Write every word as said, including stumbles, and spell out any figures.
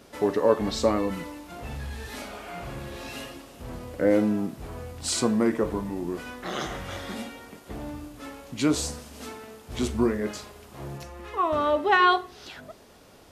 Forge of Arkham Asylum, and some makeup remover. Just, just bring it. Oh, well,